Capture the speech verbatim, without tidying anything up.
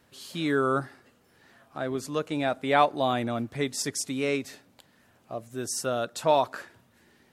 Here, I was looking at the outline on page sixty-eight of this uh, talk,